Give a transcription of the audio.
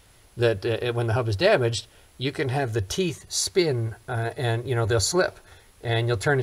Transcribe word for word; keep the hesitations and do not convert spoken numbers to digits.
that uh, when the hub is damaged, you can have the teeth spin uh, and, you know, they'll slip and you'll turn